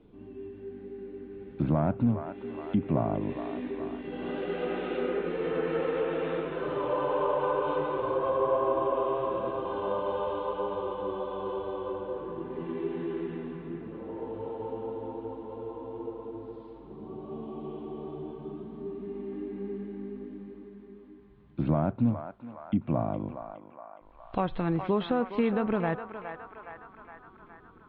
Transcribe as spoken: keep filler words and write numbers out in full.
Zlatno i plavo. Zlatno i plavo. Poštovani slušalci, dobroveče.